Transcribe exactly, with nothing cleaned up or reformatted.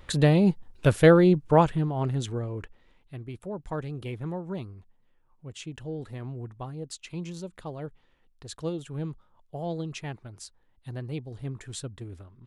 Next day the fairy brought him on his road, and before parting gave him a ring, which she told him would by its changes of color disclose to him all enchantments and enable him to subdue them.